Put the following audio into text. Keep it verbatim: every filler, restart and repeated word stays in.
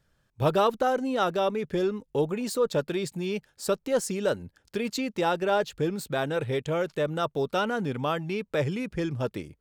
ભગાવતારની આગામી ફિલ્મ ઓગણીસસો છત્રીસની Satyaseelan Trichy Tyagaraja films banner હેઠળ તેમના પોતાના નિર્માણની પહેલી ફિલ્મ હતી.